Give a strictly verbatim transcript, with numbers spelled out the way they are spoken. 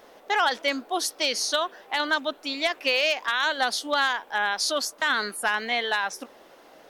però al tempo stesso è una bottiglia che ha la sua uh, sostanza nella struttura